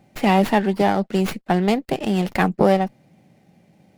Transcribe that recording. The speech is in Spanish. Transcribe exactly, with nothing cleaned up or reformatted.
Se ha desarrollado principalmente en el campo de la